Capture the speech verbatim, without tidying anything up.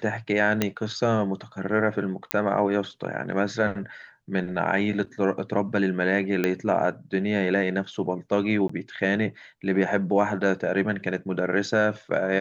بتحكي يعني قصة متكررة في المجتمع أوي يا اسطى. يعني مثلا من عيل اتر- اتربى للملاجئ، اللي يطلع على الدنيا يلاقي نفسه بلطجي وبيتخانق، اللي بيحب واحدة تقريبا كانت مدرسة فهي